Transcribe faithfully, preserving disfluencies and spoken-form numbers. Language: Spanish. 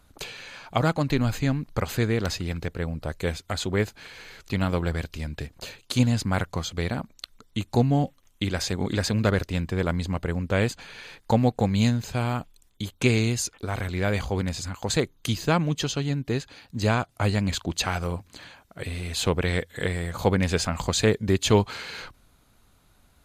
Ahora a continuación procede la siguiente pregunta, que a su vez tiene una doble vertiente. ¿Quién es Marcos Vera? Y cómo, y la, seg- y la segunda vertiente de la misma pregunta es ¿cómo comienza y qué es la realidad de Jóvenes de San José? Quizá muchos oyentes ya hayan escuchado eh, sobre eh, Jóvenes de San José. De hecho,